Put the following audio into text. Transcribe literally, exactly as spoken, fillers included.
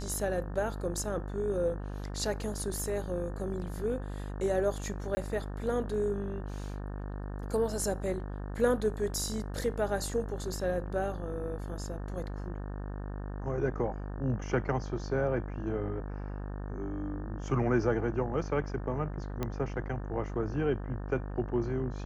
salade bar comme ça un peu euh, chacun se sert euh, comme il veut et alors tu pourrais faire plein de comment ça s'appelle plein de petites préparations pour ce salade bar euh, enfin ça pourrait être cool. Ouais d'accord, donc chacun se sert et puis euh, euh, selon les ingrédients, ouais c'est vrai que c'est pas mal parce que comme ça chacun pourra choisir et puis peut-être proposer aussi